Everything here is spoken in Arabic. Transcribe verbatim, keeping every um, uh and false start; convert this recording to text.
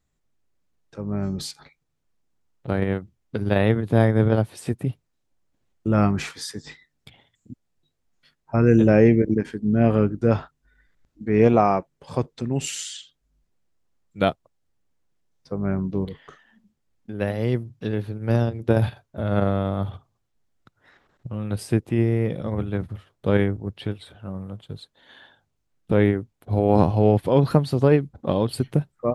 تمام، اسأل. طيب، اللعيب بتاعك ده بيلعب في السيتي؟ لا، مش في السيتي. هل اللعيب اللي في دماغك ده بيلعب خط نص؟ لا. تمام، دورك. اللعيب اللي في دماغك ده آه قلنا السيتي او الليفر، طيب وتشيلسي، احنا قلنا تشيلسي. طيب، هو هو في اول خمسة، طيب او اول ستة؟